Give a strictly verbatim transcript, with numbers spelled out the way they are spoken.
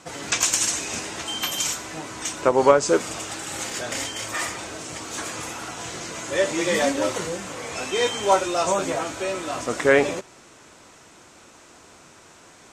Tapos ba, sir? Okay.